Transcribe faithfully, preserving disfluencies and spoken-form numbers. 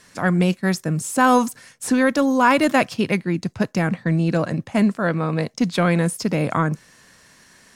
are makers themselves. So we are delighted that Kate agreed to put down her needle and pen for a moment to join us today on